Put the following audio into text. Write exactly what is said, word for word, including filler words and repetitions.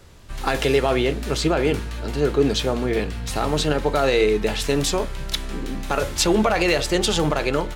Al que le iba bien, nos iba bien. Antes del COVID nos iba muy bien. Estábamos en la época de, de ascenso. Para, según para qué de ascenso, según para qué no.